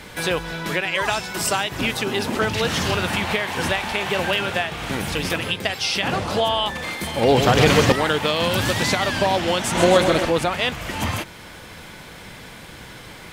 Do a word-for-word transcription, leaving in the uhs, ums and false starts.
So we're going to air dodge to the side. Mewtwo is privileged, one of the few characters that can get away with that. So he's going to eat that Shadow Claw. Oh, trying to hit him with the one of those, but the Shadow Claw once more is going to close out. And